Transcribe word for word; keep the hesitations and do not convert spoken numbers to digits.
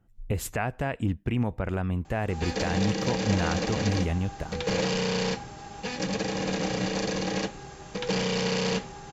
È stata il primo parlamentare britannico nato negli anni Ottanta.